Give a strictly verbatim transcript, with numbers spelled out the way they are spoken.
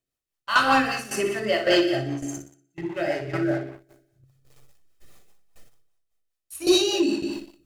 Ah, bueno, dice siempre diarreica, dice. Siempre aérea. ¡Sí!